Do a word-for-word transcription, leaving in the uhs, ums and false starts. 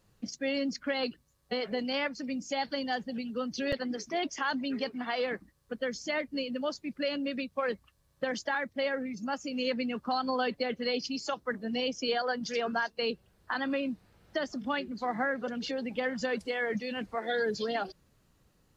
experience, Craig. The, the nerves have been settling as they've been going through it, and the stakes have been getting higher. But they're certainly, they must be playing maybe for their star player who's missing, Aoibhinn O'Connell, out there today. She suffered an A C L injury on that day. And I mean, disappointing for her, but I'm sure the girls out there are doing it for her as well.